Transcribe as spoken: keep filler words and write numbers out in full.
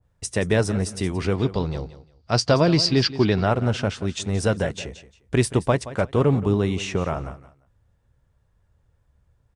Часть обязанностей уже выполнил. Оставались лишь кулинарно-шашлычные задачи, приступать к которым было еще рано.